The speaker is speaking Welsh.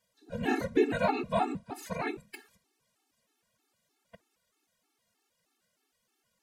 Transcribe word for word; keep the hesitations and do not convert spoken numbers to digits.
yn erbyn yr Alban a Ffrainc.